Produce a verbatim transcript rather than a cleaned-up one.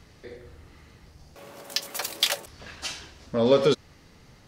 I'm gonna let this